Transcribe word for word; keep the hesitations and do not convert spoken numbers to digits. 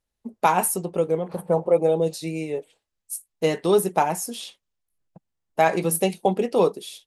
um passo do programa, porque é um programa de é, doze passos, tá? E você tem que cumprir todos.